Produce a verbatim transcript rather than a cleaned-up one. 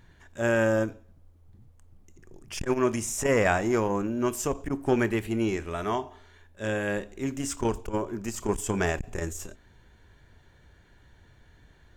Eh, c'è un'odissea, io non so più come definirla, no? Eh, il discorso, il discorso Mertens.